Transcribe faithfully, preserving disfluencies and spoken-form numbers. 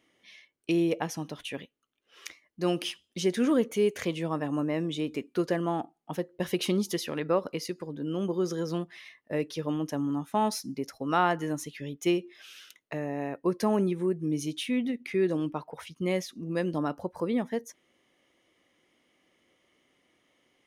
et à s'en torturer. Donc, j'ai toujours été très dure envers moi-même. J'ai été totalement, en fait, perfectionniste sur les bords, et ce pour de nombreuses raisons euh, qui remontent à mon enfance, des traumas, des insécurités, euh, autant au niveau de mes études que dans mon parcours fitness ou même dans ma propre vie, en fait.